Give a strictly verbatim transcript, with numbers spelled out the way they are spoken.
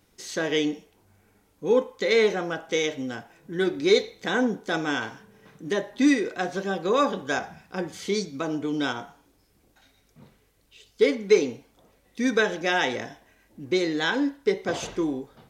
Sarem. O terra materna, lughet tanta ma, da tu as ragorda al fill bandonà. Stet ben, tu bargaia, bell'alpe pastur,